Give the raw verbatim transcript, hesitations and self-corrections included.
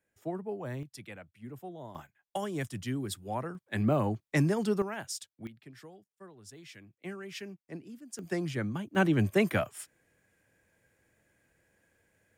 affordable way to get a beautiful lawn. All you have to do is water and mow, and they'll do the rest. Weed control, fertilization, aeration, and even some things you might not even think of.